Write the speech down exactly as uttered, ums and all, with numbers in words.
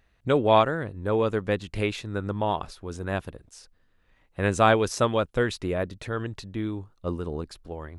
No water and no other vegetation than the moss was in evidence, and as I was somewhat thirsty, I determined to do a little exploring.